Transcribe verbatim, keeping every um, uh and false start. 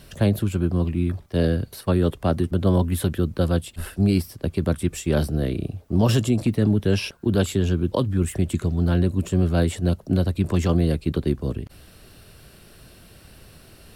mieszkańców, żeby mogli te swoje odpady będą mogli sobie oddawać w miejsce takie bardziej przyjazne i może dzięki temu też uda się, żeby odbiór śmieci komunalnych utrzymywali się na, na takim poziomie, jaki do tej pory.